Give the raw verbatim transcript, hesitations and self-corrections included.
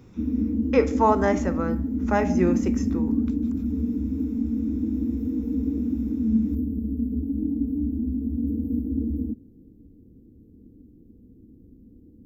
eight four nine seven five zero six two.